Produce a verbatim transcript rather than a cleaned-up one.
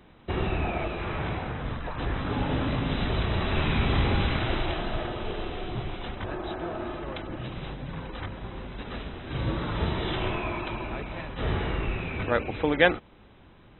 Right, we'll fill again.